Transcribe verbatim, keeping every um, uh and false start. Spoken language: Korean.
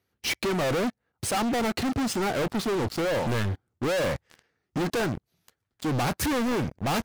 쉽게 말해 삼바나 캠퍼스나 에어포스는 없어요. 네. 왜? 일단 저 마트에는 마트